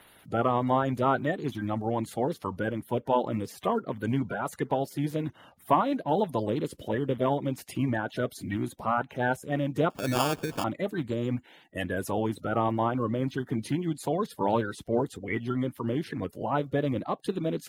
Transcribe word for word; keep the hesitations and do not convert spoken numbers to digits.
Bet Online dot net is your number one source for betting football and the start of the new basketball season. Find all of the latest player developments, team matchups, news, podcasts, and in-depth analysis on every game. And as always, BetOnline remains your continued source for all your sports wagering information with live betting and up-to-the-minute